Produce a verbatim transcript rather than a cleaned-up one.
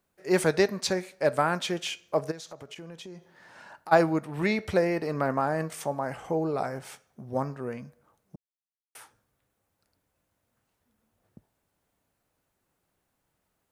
If I didn't take advantage of this opportunity, I would replay it in my mind for my whole life, wondering.